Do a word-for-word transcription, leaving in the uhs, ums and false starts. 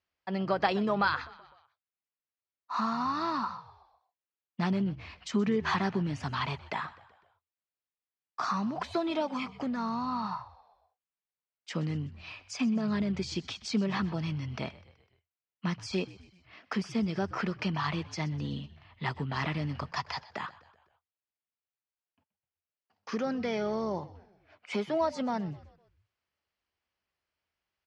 하는 거다, 이놈아. 아, 나는 조를 바라보면서 말했다. 감옥선이라고 했구나. 조는 책망하는 듯이 기침을 한번 했는데 마치 글쎄 내가 그렇게 말했잖니 라고 말하려는 것 같았다. 그런데요, 죄송하지만